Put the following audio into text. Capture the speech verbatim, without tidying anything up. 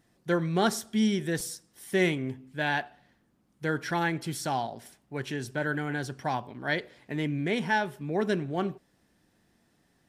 there must be this thing that they're trying to solve, which is better known as a problem, right? And they may have more than one